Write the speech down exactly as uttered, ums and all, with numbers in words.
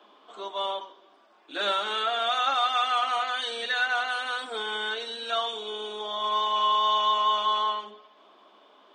أكبر لا